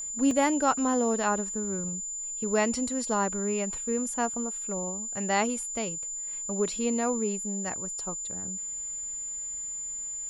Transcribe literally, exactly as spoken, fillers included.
We then got my lord out of the room. He went into his library and threw himself on the floor, and there he stayed, and would hear no reason that was talked to him.